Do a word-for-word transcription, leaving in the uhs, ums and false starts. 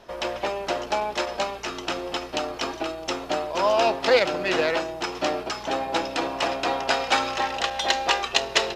Oh, play it for me, Daddy.